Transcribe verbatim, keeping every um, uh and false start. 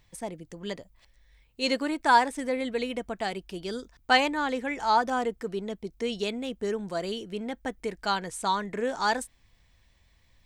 அறிவித்துள்ளது. இதுகுறித்து அரசிதழில் வெளியிடப்பட்ட அறிக்கையில், பயனாளிகள் ஆதாருக்கு விண்ணப்பித்து எண்ணை பெறும் வரை விண்ணப்பத்திற்கான சான்று அரசு